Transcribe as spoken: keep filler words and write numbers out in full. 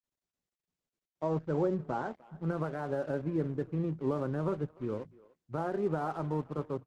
El següent pas, una vegada havíem definit la navegació, va arribar amb el prototip.